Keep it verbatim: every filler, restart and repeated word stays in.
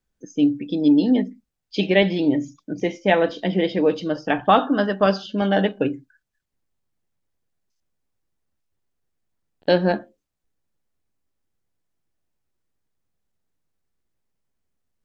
assim, pequenininhas, tigradinhas. Não sei se ela, a Júlia chegou a te mostrar foto, mas eu posso te mandar depois. Aham.